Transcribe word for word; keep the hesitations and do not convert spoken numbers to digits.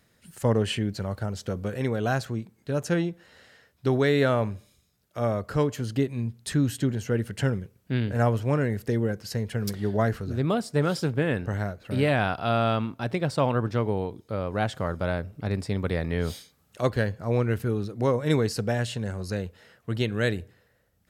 photo shoots and all kind of stuff. But anyway, last week, did I tell you the way um, uh, coach was getting two students ready for tournament? Mm. And I was wondering if they were at the same tournament your wife was at. They must They must have been. Perhaps, right? Yeah. Um, I think I saw on Urban Jungle uh, rash guard, but I, I didn't see anybody I knew. Okay. I wonder if it was... Well, anyway, Sebastian and Jose were getting ready.